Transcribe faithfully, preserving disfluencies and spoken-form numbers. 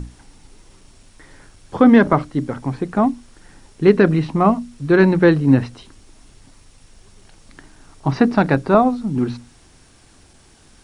Première partie par conséquent, l'établissement de la nouvelle dynastie. En sept cent quatorze, nous le